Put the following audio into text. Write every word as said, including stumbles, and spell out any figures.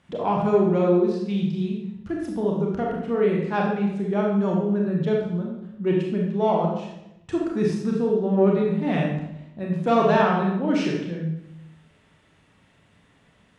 De Otto Rose, V D, principal of the Preparatory Academy for Young Noblemen and Gentlemen, Richmond Lodge, took this little lord in hand, and fell down and worshipped him.